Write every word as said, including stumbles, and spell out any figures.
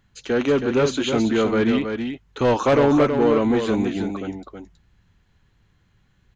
که اگر به دستشان بیاوری تا آخر عمرت با آرامش زندگی میکنی.